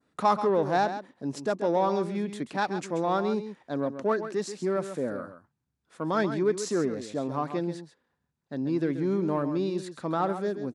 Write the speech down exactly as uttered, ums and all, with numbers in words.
Cockerel hat, and step along of you to Captain Trelawney and report this here affair. For mind you, it's serious, young Hawkins, and neither you nor me's come out of it with